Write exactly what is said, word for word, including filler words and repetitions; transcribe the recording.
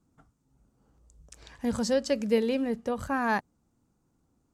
אני חושבת שגדלים לתוך